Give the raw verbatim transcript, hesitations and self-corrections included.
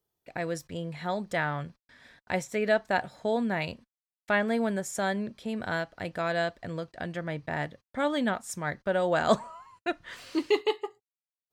I was being held down. I stayed up that whole night. Finally, when the sun came up, I got up and looked under my bed. Probably not smart, but oh well.